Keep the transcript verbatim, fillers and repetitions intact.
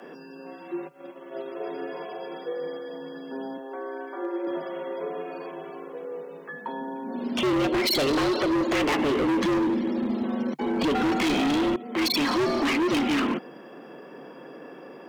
Khi nghe bác sĩ báo tin ta đã bị ung thư thì có thể ta sẽ hốt hoảng và gào.